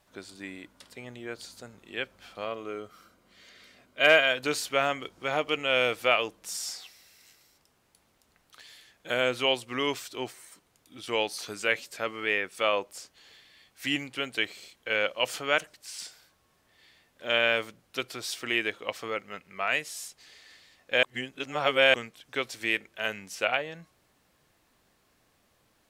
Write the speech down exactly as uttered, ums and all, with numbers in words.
Because die dingen niet uitzetten. Yep, hallo. Uh, dus we hebben, we hebben uh, veld. Uh, zoals beloofd of zoals gezegd hebben wij veld vierentwintig uh, afgewerkt. Uh, dit is volledig afgewerkt met mais. Uh, dit mogen wij cultiveren en zaaien.